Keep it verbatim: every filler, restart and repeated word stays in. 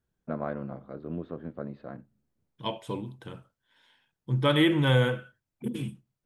meiner Meinung nach. Also muss auf jeden Fall nicht sein. Absolut. Ja. Und dann eben, äh,